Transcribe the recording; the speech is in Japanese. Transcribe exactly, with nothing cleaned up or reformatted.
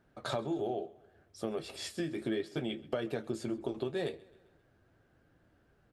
株をその引き継いでくれる人に売却することで、